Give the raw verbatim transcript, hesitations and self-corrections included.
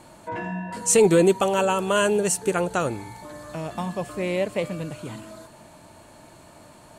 Sing duweni pengalaman wis pirang tahun? Uh, ongeveer vijfentwintig jaar.